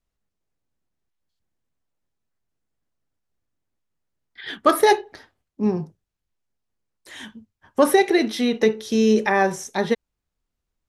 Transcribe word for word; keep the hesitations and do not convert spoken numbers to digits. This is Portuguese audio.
Você, hum, você acredita que as, a